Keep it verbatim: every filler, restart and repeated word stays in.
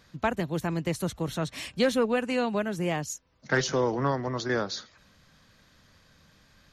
imparten justamente estos cursos. Josu Eguerdio, buenos días. Kaixo, uno, buenos días.